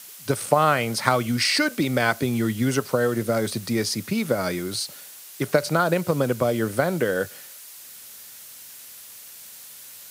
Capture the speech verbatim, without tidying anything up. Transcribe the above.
defines how you should be mapping your user priority values to D S C P values, if that's not implemented by your vendor,